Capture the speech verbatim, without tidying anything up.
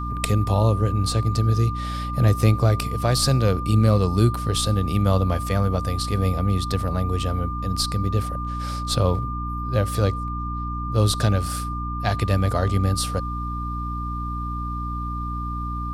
Ken Paul have written Second Timothy, and I think like if I send an email to Luke for send an email to my family about Thanksgiving, I'm gonna use different language. I'm gonna, and it's gonna be different. So I feel like those kind of academic arguments for